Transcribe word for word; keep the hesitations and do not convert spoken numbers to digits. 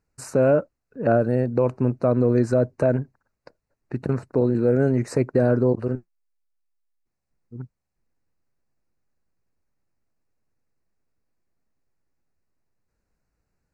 ise yani Dortmund'dan dolayı zaten bütün futbolcuların yüksek değerde olduğunu.